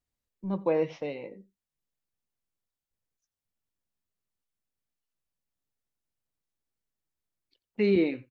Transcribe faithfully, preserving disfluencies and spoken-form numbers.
No puede ser. Sí,